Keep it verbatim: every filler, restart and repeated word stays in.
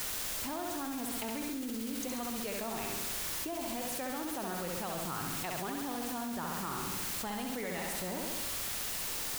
Peloton has everything you need to help you get going. Get a head start on summer with Peloton at one peloton dot com. Planning for your next trip?